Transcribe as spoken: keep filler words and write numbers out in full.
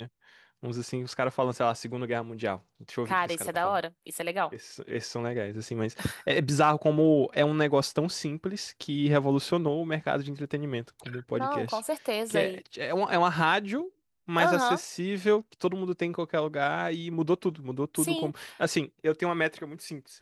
Uns assim, os caras falando, sei lá, Segunda Guerra Mundial. Deixa eu ouvir o que Cara, os isso é caras tá da falando. hora. Isso é legal. Esses, esses são legais, assim, mas é é bizarro como é um negócio tão simples que revolucionou o mercado de entretenimento, como o Não, com podcast. Que certeza. é, E, é uma, é uma rádio mais aham, acessível, que todo mundo tem em qualquer lugar, e mudou tudo, mudou tudo sim. como. Assim, eu tenho uma métrica muito simples.